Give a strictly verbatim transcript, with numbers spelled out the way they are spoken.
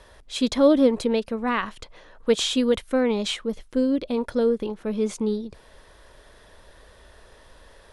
She told him to make a raft, which she would furnish with food and clothing for his need.